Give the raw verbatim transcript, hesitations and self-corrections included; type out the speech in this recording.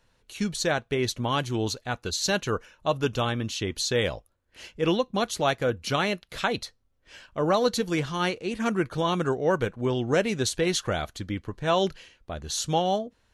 CubeSat-based modules at the center of the diamond-shaped sail. It'll look much like a giant kite. A relatively high eight hundred kilometer orbit will ready the spacecraft to be propelled by the small,